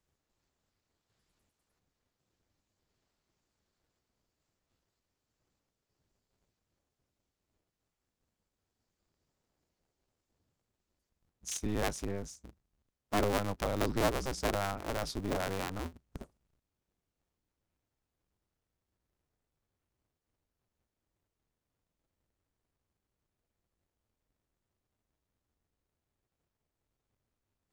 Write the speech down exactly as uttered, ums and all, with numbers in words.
Sí, así es. Pero bueno, para los griegos esa era, era su día a día, ¿no?